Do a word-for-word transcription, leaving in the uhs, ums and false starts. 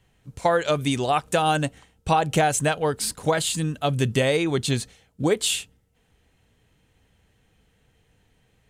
part of the Locked On Podcast Network's question of the day, which is which